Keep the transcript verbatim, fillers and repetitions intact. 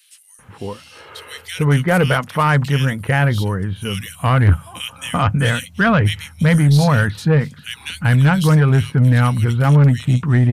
for. So we've got about five different categories of audio on there. Really, maybe more, six. I'm not going to list them now because I want to keep reading.